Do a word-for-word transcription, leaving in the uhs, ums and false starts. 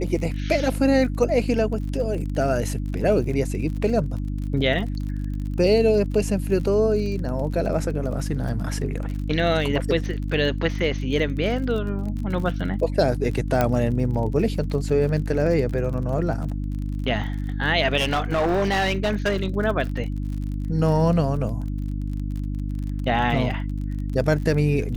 que te espera fuera del colegio y la cuestión. Y estaba desesperado, quería seguir peleando. ¿Ya? Pero después se enfrió todo y no, calabaza, calabaza y nada más se vio ahí. Y no, y después, se... pero después se siguieron viendo o no pasó nada. O sea, es que estábamos en el mismo colegio, entonces obviamente la veía, pero no nos hablábamos. Ya, ah, ya, pero no, no hubo una venganza de ninguna parte. No, no, no. Ya, no. ya. Y aparte a mí,